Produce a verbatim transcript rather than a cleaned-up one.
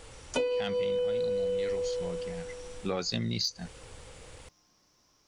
کمپین‌های عمومی رسواگر لازم نیستند.